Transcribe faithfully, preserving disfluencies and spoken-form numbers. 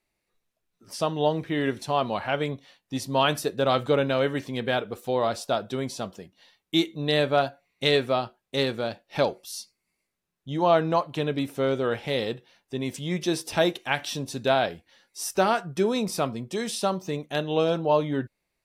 some long period of time, or having this mindset that I've got to know everything about it before I start doing something. It never, ever, ever helps. You are not going to be further ahead than if you just take action today. Start doing something. Do something and learn while you're